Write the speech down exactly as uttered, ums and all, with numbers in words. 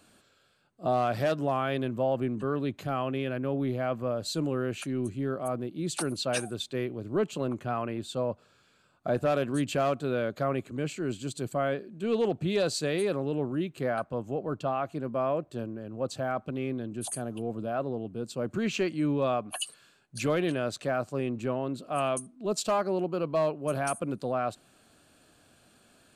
uh, headline involving Burleigh County, and I know we have a similar issue here on the eastern side of the state with Richland County. So I thought I'd reach out to the county commissioners just if I do a little P S A and a little recap of what we're talking about and, and what's happening, and just kind of go over that a little bit. So I appreciate you um, joining us, Kathleen Jones. Uh, let's talk a little bit about what happened at the last